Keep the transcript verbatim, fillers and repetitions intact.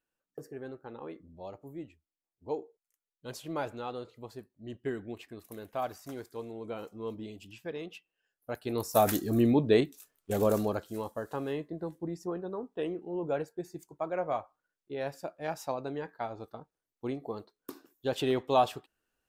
se inscrever no canal e bora pro vídeo. Go! Antes de mais nada, antes que você me pergunte aqui nos comentários, sim, eu estou num lugar, num ambiente diferente. Para quem não sabe, eu me mudei e agora eu moro aqui em um apartamento, então por isso eu ainda não tenho um lugar específico para gravar. E essa é a sala da minha casa, tá? Por enquanto. Já tirei o plástico